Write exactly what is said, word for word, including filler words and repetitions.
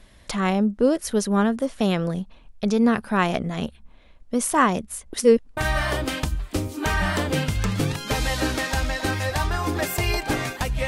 time, Boots was one of the family and did not cry at night. Besides,